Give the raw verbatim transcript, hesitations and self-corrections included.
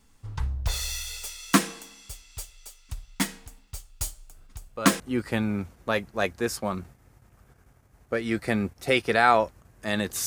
But you can, like like this one, but you can take it out and it's